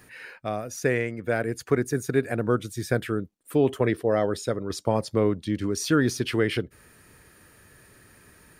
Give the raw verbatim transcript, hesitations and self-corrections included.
uh, saying that it's put its incident and emergency center in full twenty-four hour seven response mode due to a serious situation.